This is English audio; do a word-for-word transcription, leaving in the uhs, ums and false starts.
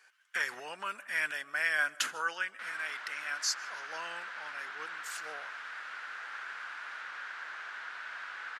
A woman and a man twirling in a dance alone on a wooden floor.